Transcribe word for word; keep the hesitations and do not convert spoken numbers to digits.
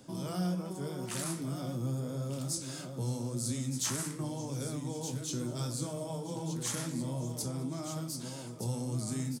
غرق غم است، باز این چه نوحه و چه عذاب و چه ماتم است، باز این